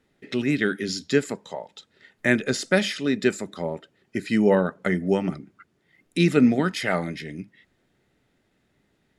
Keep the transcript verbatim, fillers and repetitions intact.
leader is difficult, and especially difficult if you are a woman. Even more challenging